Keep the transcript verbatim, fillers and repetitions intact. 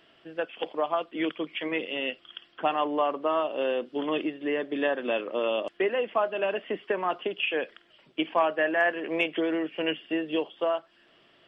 Siz də çox rahat YouTube kimi e, kanallarda e, bunu izləyə bilərlər. E, belə ifadələri sistematik ifadələr mi görürsünüz siz, yoxsa